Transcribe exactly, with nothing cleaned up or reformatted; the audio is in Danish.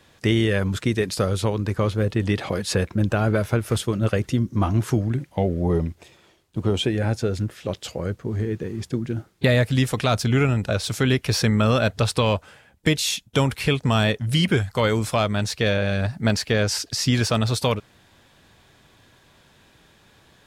Det er måske den størrelsesorden. Det kan også være, at det er lidt højt sat, men der er i hvert fald forsvundet rigtig mange fugle, og øh, du kan jo se, at jeg har taget sådan en flot trøje på her i dag i studiet. Ja, jeg kan lige forklare til lytterne, der selvfølgelig ikke kan se med, at der står bitch, don't kill my vibe, går jeg ud fra, at man skal, man skal sige det sådan, og så står det